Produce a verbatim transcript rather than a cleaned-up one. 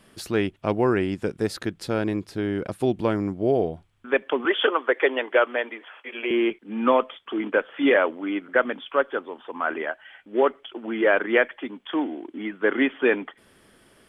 Obviously, a worry that this could turn into a full-blown war. The position of the Kenyan government is really not to interfere with government structures of Somalia. What we are reacting to is the recent